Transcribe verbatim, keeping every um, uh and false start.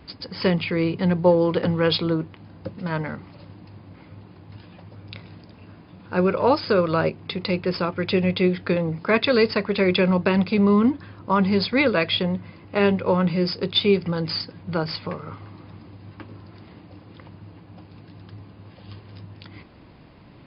century in a bold and resolute manner. I would also like to take this opportunity to congratulate Secretary General Ban Ki-moon on his re-election and on his achievements thus far.